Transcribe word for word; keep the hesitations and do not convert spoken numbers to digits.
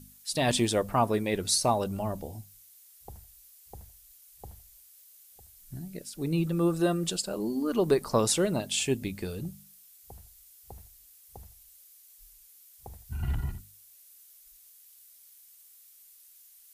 Statues are probably made of solid marble. I guess we need to move them just a little bit closer, and that should be good.